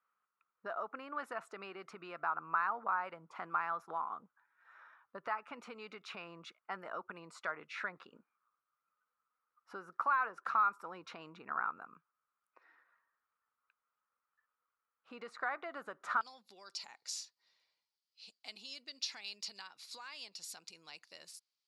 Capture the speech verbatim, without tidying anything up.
The opening was estimated to be about a mile wide and ten miles long, but that continued to change and the opening started shrinking. So the cloud is constantly changing around them. He described it as a tunnel vortex, and he had been trained to not fly into something like this